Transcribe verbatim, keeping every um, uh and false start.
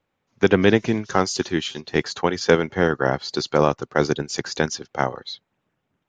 The Dominican Constitution takes twenty-seven paragraphs to spell out the president's extensive powers.